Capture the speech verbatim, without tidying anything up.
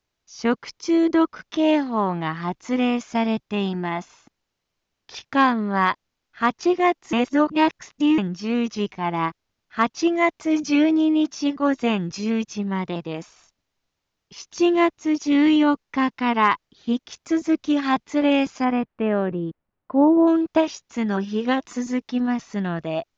食中毒警報が発令されています。期間ははちがつエゾ学時じゅうじからはちがつじゅうににちごぜんじゅうじまでです。しちがつじゅうよっかから引き続き発令されており、高温多湿の日が続きますので、